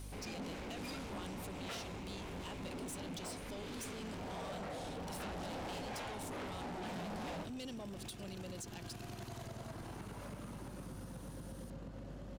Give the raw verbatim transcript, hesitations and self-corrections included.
Every run for me should be epic instead of just focusing on the fact that I needed to go for a run where I could a minimum of twenty minutes extra.